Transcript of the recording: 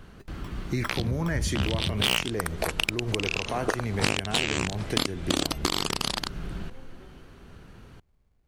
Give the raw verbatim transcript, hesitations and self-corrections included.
Il comune è situato nel Cilento, lungo le propaggini meridionali del monte Gelbisone.